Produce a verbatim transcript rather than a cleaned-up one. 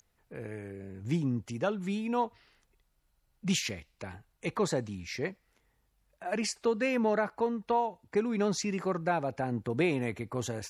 eh, vinti dal vino, discetta. E cosa dice? Aristodemo raccontò che lui non si ricordava tanto bene che cosa